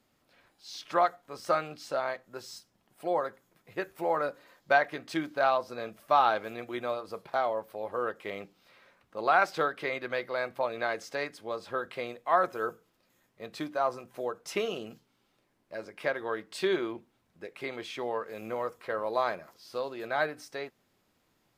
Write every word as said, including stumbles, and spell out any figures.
struck the sunshine, the Florida, hit Florida back in two thousand five, and then we know that was a powerful hurricane. The last hurricane to make landfall in the United States was Hurricane Arthur in two thousand fourteen as a Category two that came ashore in North Carolina. So the United States